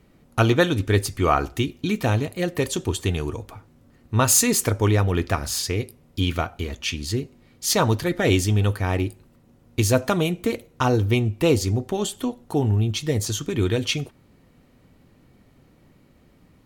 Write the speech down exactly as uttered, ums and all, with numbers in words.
A livello di prezzi più alti, l'Italia è al terzo posto in Europa. Ma se estrapoliamo le tasse, I V A e accise, siamo tra i paesi meno cari, esattamente al ventesimo posto con un'incidenza superiore al cinque.